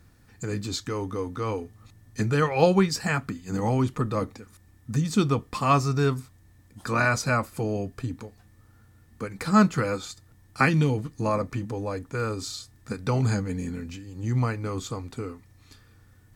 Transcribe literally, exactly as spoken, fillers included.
and they just go, go, go. And they're always happy and they're always productive. These are the positive, glass half full people. But in contrast, I know a lot of people like this that don't have any energy, and you might know some too.